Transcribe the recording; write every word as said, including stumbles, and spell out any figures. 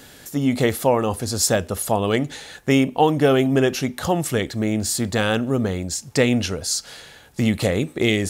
The U K Foreign Office has said the following: the ongoing military conflict means Sudan remains dangerous. The U K is